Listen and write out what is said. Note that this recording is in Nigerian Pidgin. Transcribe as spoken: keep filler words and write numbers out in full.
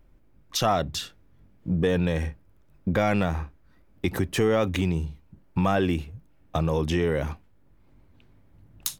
Chad, Benin, Ghana, Equatorial Guinea, Mali, and Algeria.